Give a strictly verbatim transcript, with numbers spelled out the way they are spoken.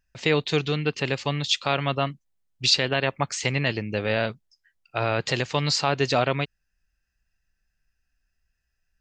Kafeye oturduğunda telefonunu çıkarmadan bir şeyler yapmak senin elinde veya e, telefonunu sadece arama